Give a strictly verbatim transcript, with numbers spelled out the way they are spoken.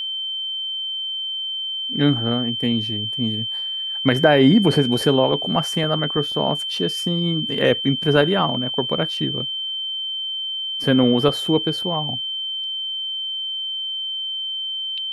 Aham, entendi, entendi. Mas daí você, você loga com uma senha da Microsoft, assim, é empresarial, né? Corporativa. Você não usa a sua pessoal.